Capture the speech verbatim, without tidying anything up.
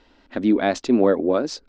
Have you asked him where it was?